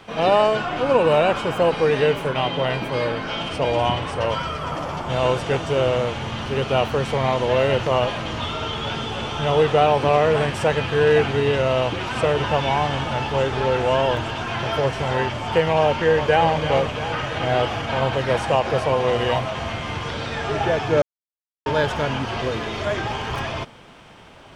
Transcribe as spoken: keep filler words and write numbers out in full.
Uh, a little bit. I actually felt pretty good for not playing for so long. So, you know, it was good to, to get that first one out of the way. I thought, you know, we battled hard. I think second period we uh, started to come on and, and played really well. And unfortunately, we came out of that period down, but uh, I don't think that stopped us all the way to the end. Was that uh, the last time you played?